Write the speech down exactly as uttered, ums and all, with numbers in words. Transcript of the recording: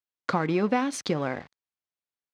cardiovascular,